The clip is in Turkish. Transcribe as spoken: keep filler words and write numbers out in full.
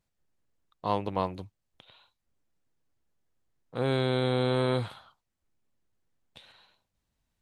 Aldım aldım. Ee,